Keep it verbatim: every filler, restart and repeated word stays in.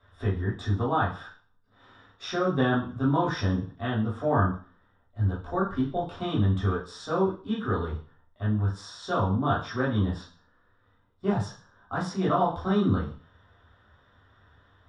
figure to the life, showed them the motion and the form, and the poor people came into it so eagerly and with so much readiness. Yes, I see it all plainly.